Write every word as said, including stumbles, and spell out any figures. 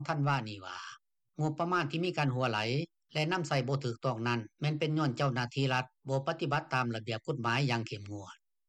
ธันวานี้ว่างบประมาณที่มีการหัวไหลและนำใส่บ่ถูกต้องนั้นแม้นเป็นย้อนเจ้าหน้าที่รัฐบ่ปฏิบัติตามระเบียบกฎหมายอย่างเข้มงวด